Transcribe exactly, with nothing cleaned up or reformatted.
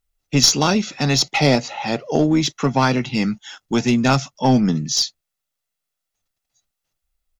His life and his path had always provided him with enough omens.